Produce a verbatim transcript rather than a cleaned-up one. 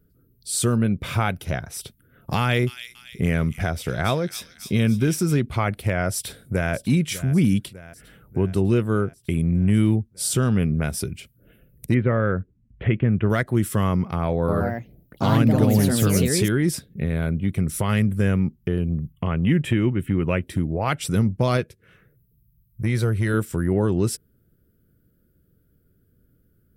Sermon Podcast. I am Pastor Alex, and this is a podcast that each week will deliver a new sermon message. These are taken directly from our ongoing, ongoing sermon series. series, and you can find them in on YouTube if you would like to watch them, but these are here for your listen.